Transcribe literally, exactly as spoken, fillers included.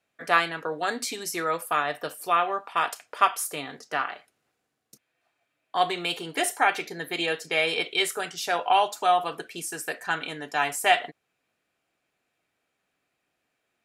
die number one two zero five, the Flower Pot Pop Stand die. I'll be making this project in the video today. It is going to show all twelve of the pieces that come in the die set.